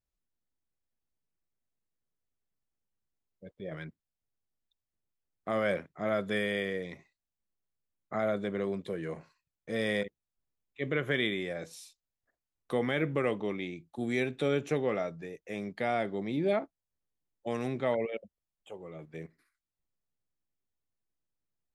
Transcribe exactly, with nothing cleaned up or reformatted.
Efectivamente. A ver, ahora te, ahora te pregunto yo. Eh, ¿qué preferirías? ¿Comer brócoli cubierto de chocolate en cada comida o nunca volver a comer chocolate?